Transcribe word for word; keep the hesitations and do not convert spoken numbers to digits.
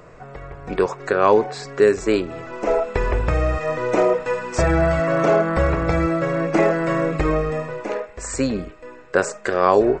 wie durchgraut der See. Sieh, das Grau